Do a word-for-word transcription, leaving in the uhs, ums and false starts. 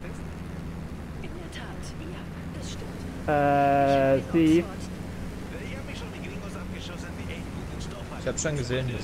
In der Tat, ja, das stimmt. Äh, Steve. Ich hab schon gesehen,